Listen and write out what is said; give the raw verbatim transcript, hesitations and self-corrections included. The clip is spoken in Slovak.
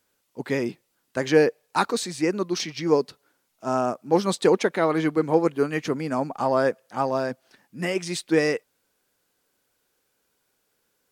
OK? Takže ako si zjednodušiť život? Uh, možno ste očakávali, že budem hovoriť o niečom inom, ale, ale neexistuje